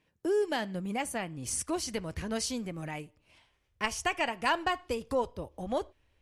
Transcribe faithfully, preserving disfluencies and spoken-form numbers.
ウーマンの皆さんに少しでも楽しんでもらい、明日から頑張っていこうと思って